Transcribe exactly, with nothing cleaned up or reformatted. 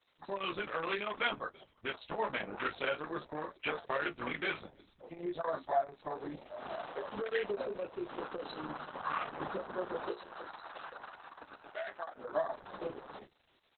close in early November. The store manager says it was just part of doing business. Can you tell us why it was closing? It's really the typical decision. The typical decision. Back on the rock.